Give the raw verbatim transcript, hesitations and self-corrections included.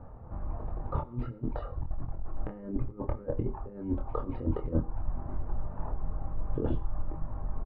content, and we'll put it in content here. Just